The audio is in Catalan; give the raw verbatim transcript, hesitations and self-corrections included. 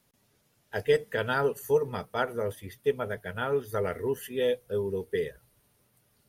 Aquest canal forma part del sistema de canals de la Rússia europea.